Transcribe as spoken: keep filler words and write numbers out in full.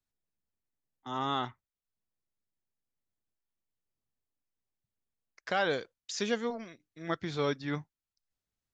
Ah, cara, você já viu um, um episódio?